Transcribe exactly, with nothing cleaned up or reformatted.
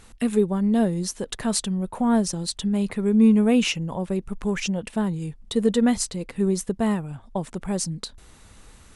Everyone knows that custom requires us to make a remuneration of a proportionate value to the domestic who is the bearer of the present.